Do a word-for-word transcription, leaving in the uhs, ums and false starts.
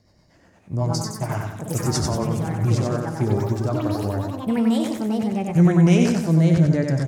Want ja, dat is gewoon bizar veel. Dus dankbaar voor. Nummer negen van negenendertig. Nummer negen van negenendertig.